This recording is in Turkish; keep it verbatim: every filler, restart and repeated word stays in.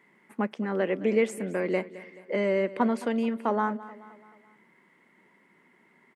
Makinaları bilirsin böyle, eee, Panasonic'in falan